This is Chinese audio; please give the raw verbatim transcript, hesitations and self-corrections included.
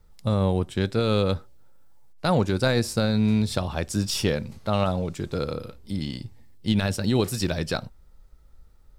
呃，我觉得，但我觉得在生小孩之前，当然，我觉得以以男生以我自己来讲，